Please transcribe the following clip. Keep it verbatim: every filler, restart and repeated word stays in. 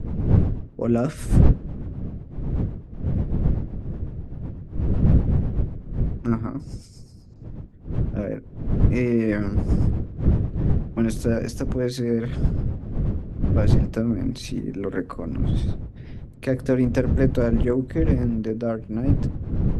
Olaf, ajá, a ver. eh, bueno, esta, esta puede ser fácil también, si lo reconoces. ¿Qué actor interpretó al Joker en The Dark Knight?